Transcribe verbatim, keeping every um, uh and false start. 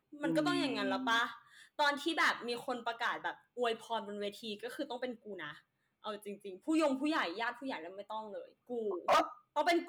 มันก็ต้องอย่างงั้นแล้วปะตอนที่แบบมีคนประกาศแบบอวยพรบนเวทีก็คือต้องเป็นกูนะเอาจริงๆผู้ยงผู้ใหญ่ญาติผู้ใหญ่แล้วไม่ต้องเลยกูต้องเป็น